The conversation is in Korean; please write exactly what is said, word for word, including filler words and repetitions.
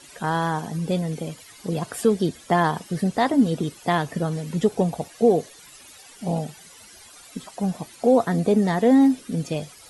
안 되는데 뭐 약속이 있다, 무슨 다른 일이 있다 그러면 무조건 걷고 어 무조건 걷고 안 된 날은 이제